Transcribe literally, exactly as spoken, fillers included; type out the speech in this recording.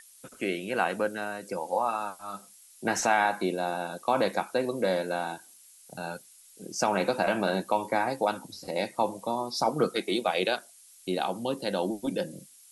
Nói chuyện với lại bên uh, chỗ uh, NASA thì là có đề cập tới vấn đề là uh, sau này có thể mà con cái của anh cũng sẽ không có sống được hay kiểu vậy đó, thì là ông mới thay đổi quyết định.